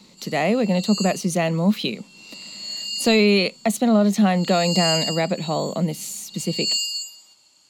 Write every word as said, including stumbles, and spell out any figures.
Today we're going to talk about Suzanne Morphew. So I spent a lot of time going down a rabbit hole on this specific